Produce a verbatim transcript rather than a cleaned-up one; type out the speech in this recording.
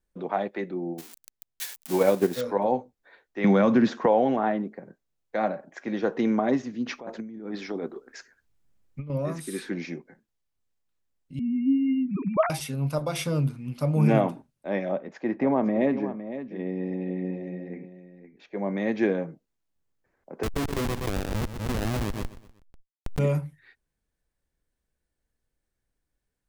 do hype do, do Elder Scroll, tem o Elder Scroll Online, cara. Cara, diz que ele já tem mais de vinte e quatro milhões de jogadores, cara. Nossa. Desde que ele surgiu, cara. E não baixa, não tá baixando, não tá morrendo. Não, é, diz que ele tem uma média, uma média é, acho que é uma média até é.